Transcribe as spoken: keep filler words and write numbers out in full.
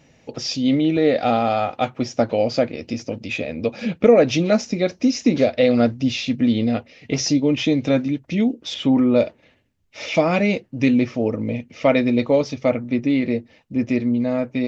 Simile a, a questa cosa che ti sto dicendo. Però la ginnastica artistica è una disciplina e si concentra di più sul fare delle forme, fare delle cose, far vedere determinate